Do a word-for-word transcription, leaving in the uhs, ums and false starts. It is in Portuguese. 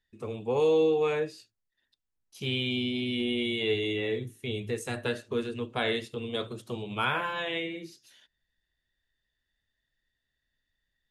tão boas, que, enfim, tem certas coisas no país que eu não me acostumo mais.